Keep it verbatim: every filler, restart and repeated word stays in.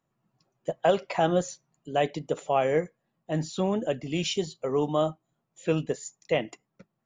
The alchemists lighted the fire, and soon a delicious aroma filled the tent.